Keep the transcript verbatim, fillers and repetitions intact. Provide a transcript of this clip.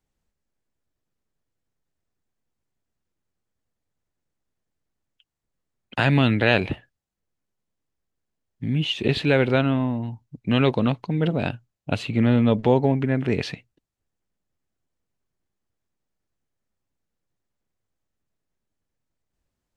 Ah, en Monreal. Mish, ese la verdad no, no lo conozco en verdad. Así que no, no puedo como opinar de ese.